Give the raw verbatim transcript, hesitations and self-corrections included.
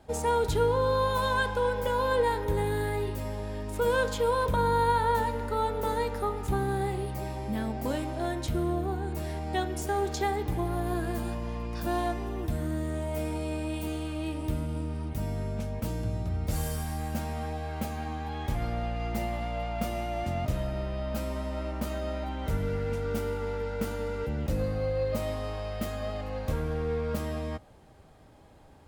Sao Chúa tôn đó lặng lại, phước Chúa ban con mãi không phai, nào quên ơn Chúa đắm sâu trải qua tháng ngày.